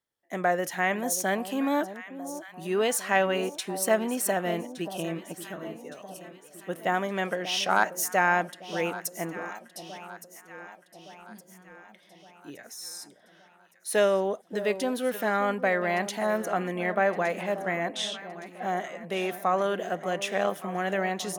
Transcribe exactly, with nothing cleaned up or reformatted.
And by the time the sun came up, U S Highway two seventy-seven became a killing field, with family members shot, stabbed, raped, and robbed. Yes. So the victims were found by ranch hands on the nearby Whitehead Ranch. Uh, they followed a blood trail from one of the ranch's